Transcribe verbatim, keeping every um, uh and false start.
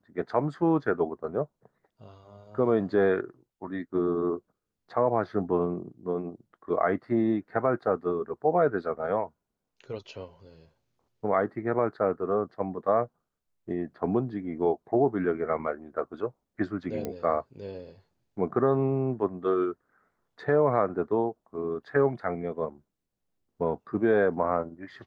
이게 잠수 제도거든요. 그러면 아. 인제 우리 그 창업하시는 분은 그 아이티 개발자들을 뽑아야 되잖아요. 그렇죠. 네. 그럼 아이티 개발자들은 전부 다 이 전문직이고 고급 인력이란 말입니다. 그죠? 네네. 기술직이니까. 네. 뭐 그런 분들 채용하는데도 그 채용 장려금 뭐 급여의 뭐 한 육십